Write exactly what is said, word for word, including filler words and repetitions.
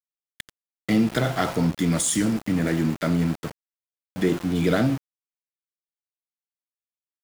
Entra a continuación en el ayuntamiento de Nigrán.